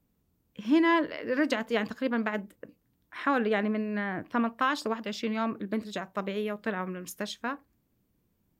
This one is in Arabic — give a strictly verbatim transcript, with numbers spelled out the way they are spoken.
هنا رجعت يعني تقريبا بعد حول يعني من ثمانية عشر ل واحد وعشرين يوم البنت رجعت طبيعية وطلعوا من المستشفى.